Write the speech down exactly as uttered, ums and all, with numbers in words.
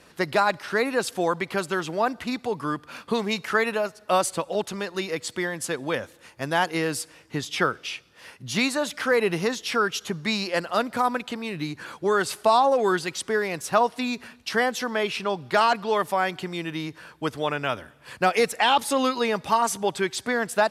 that God created us for, because there's one people group whom he created us, us to ultimately experience it with, and that is his church. Jesus created his church to be an uncommon community where his followers experience healthy, transformational, God-glorifying community with one another. Now, it's absolutely impossible to experience that